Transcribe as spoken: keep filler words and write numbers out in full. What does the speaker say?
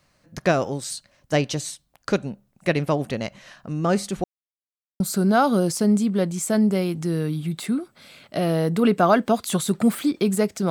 The girls, they just couldn't get involved in it. And most of what sonore uh, Sunday Bloody Sunday de U deux, euh, dont les paroles portent sur ce conflit exactement.